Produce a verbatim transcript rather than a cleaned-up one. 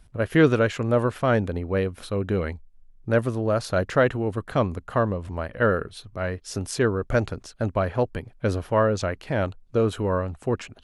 but I fear that I shall never find any way of so doing. Nevertheless, I try to overcome the karma of my errors by sincere repentance, and by helping, as far as I can, those who are unfortunate.